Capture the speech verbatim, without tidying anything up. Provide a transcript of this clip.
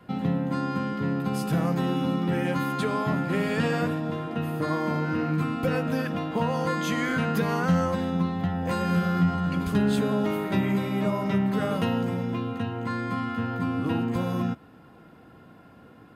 It's time you lift your head from the bed that holds you down and put your feet on the ground.